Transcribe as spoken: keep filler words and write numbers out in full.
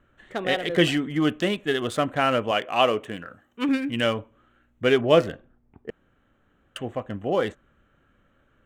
come out of it. Because you, you would think that it was some kind of like auto tuner, mm-hmm. you know, but it wasn't. It was an actual fucking voice.